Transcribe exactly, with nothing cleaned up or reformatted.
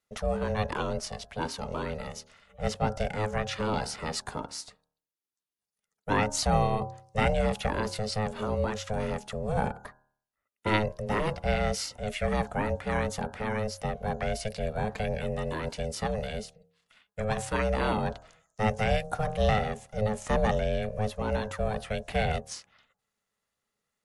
two hundred ounces plus or minus is what the average house has cost. Right, so then you have to ask yourself, how much do I have to work? And that is, if you have grandparents or parents that were basically working in the nineteen seventies, you will find out that they could live in a family with one or two or three kids